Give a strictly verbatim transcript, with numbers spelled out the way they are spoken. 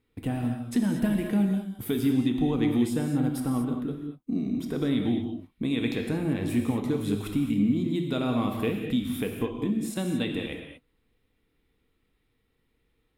Car, tu sais, dans le temps à l'école, là, vous faisiez vos dépôts avec vos scènes dans la petite enveloppe, là. Hum, c'était bien beau. Mais avec le temps, ce vieux compte-là vous a coûté des milliers de dollars en frais, puis vous faites pas une scène d'intérêt.